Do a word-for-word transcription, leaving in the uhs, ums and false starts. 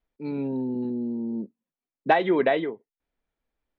อืม ได้อยู่ ๆ